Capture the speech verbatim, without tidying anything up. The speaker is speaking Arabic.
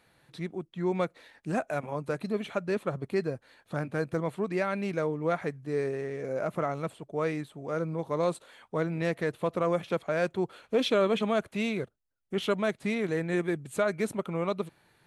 تجيب اوضه يومك. لا، ما هو انت اكيد مفيش حد يفرح بكده. فانت انت المفروض يعني لو الواحد آه، قفل على نفسه كويس وقال انه خلاص، وقال ان هي كانت فتره وحشه في حياته، اشرب يا باشا ميه كتير. اشرب ميه كتير، لان بتساعد جسمك انه ينظف